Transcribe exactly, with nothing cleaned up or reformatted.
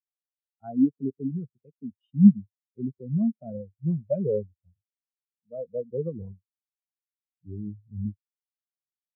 Aí eu falei pra ele, meu, você quer que eu tire? Ele falou, não, cara, não, vai logo, cara. Vai, vai, volta logo. Eu, eu me